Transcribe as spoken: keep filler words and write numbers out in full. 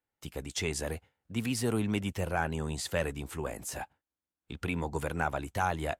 tattica di Cesare, divisero il Mediterraneo in sfere di influenza. Il primo governava l'Italia